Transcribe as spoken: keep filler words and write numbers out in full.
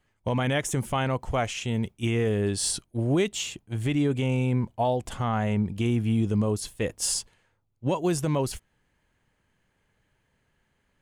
Well, my next and final question is, which video game all time gave you the most fits? What was the most